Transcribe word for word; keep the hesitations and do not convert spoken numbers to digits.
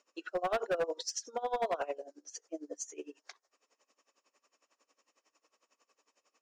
Ipalago, small islands in the sea.